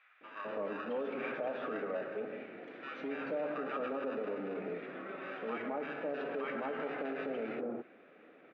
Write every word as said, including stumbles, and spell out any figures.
Uh, ignores the casting director. She's casting for another little movie. It was Mike Spencer, Michael Spencer, and Jim